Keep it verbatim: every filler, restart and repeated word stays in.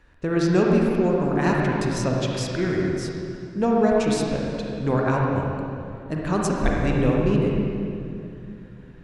There is no before or after to such experience, no retrospect nor outlook, and consequently no meaning.